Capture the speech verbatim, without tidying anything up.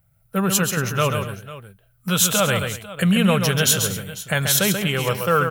The researchers noted the study, immunogenicity, and safety of a third